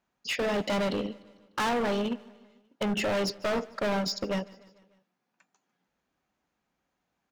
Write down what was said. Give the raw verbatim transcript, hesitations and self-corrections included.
True identity. Ali enjoys both girls together.